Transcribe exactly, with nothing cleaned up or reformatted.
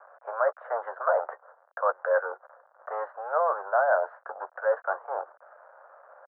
He might change his mind, thought Beryl. There is no reliance to be placed on him.